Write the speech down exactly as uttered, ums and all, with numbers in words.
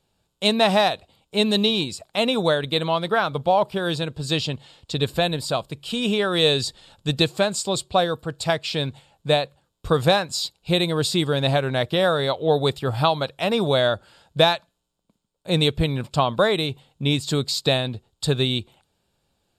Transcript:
in the head, in the knees, anywhere to get him on the ground. The ball carrier is in a position to defend himself. The key here is the defenseless player protection that prevents hitting a receiver in the head or neck area or with your helmet anywhere. That, in the opinion of Tom Brady, needs to extend to the